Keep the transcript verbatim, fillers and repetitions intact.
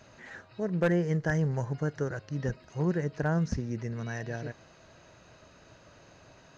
और बड़े इंतहाई मोहब्बत और अकीदत और एहतराम से ये दिन मनाया जा रहा है।